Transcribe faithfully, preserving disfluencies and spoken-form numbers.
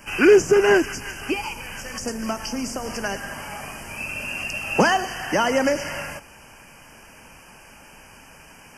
Listen it. Yeah. Sending back three sound tonight. Well, y'all hear me?